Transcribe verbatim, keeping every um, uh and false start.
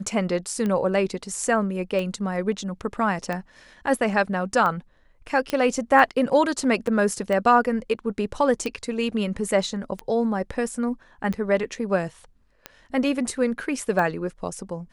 intended sooner or later to sell me again to my original proprietor, as they have now done, calculated that, in order to make the most of their bargain, it would be politic to leave me in possession of all my personal and hereditary worth, and even to increase the value if possible.